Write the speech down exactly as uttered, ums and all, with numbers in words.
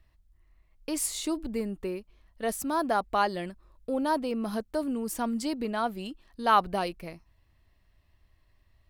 ਇਸ ਸ਼ੁਭ ਦਿਨ ਤੇ ਰਸਮਾਂ ਦਾ ਪਾਲਣ ਉਨ੍ਹਾਂ ਦੇ ਮਹੱਤਵ ਨੂੰ ਸਮਝੇ ਬਿਨਾਂ ਵੀ ਲਾਭਦਾਇਕ ਹੈ।